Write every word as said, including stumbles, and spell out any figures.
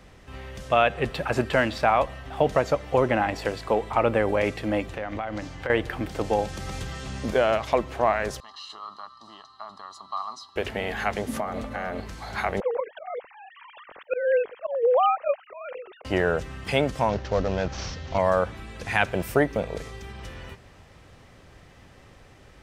But it, as it turns out, whole price organizers go out of their way to make their environment very comfortable. The whole price makes sure that we, uh, there's a balance between having fun and having. Here, ping pong tournaments are happen frequently.